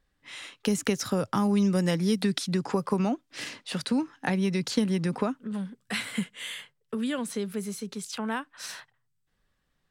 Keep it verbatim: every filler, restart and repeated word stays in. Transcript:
Qu'est-ce qu'être un ou une bonne alliée? De qui, de quoi, comment? Surtout, allié de qui, allié de quoi? Bon, oui, on s'est posé ces questions-là.